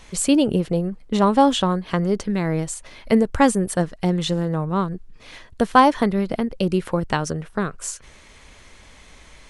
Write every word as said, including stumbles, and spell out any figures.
The preceding evening, Jean Valjean handed to Marius, in the presence of M. Gillenormand, the five hundred and eighty-four thousand francs.